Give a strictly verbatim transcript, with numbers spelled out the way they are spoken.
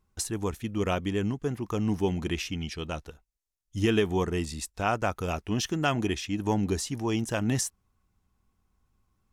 noastre vor fi durabile nu pentru că nu vom greși niciodată. Ele vor rezista dacă atunci când am greșit vom găsi voința nest